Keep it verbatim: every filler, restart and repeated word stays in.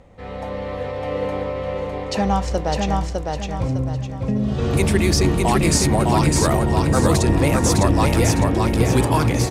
Turn off the bedroom. Turn off the bedroom. Turn off the bedroom. Introducing Introducing August Smart Lock and Grow, our most advanced smart lock yet. With August,